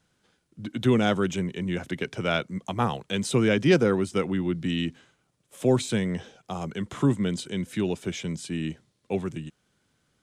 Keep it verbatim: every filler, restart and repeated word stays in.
do an average and, and you have to get to that amount. And so the idea there was that we would be forcing um, improvements in fuel efficiency over the years.